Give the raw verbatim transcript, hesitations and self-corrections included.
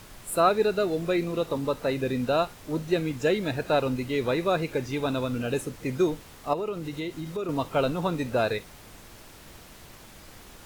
ಸಾವಿರದ ಒಂಬೈನೂರ ತೊಂಬತ್ತೈದರಿಂದ ಉದ್ಯಮಿ ಜೈ ಮೆಹ್ತಾರೊಂದಿಗೆ ವೈವಾಹಿಕ ಜೀವನವನ್ನು ನಡೆಸುತ್ತಿದ್ದು, ಅವರೊಂದಿಗೆ ಇಬ್ಬರು ಮಕ್ಕಳನ್ನು ಹೊಂದಿದ್ದಾರೆ.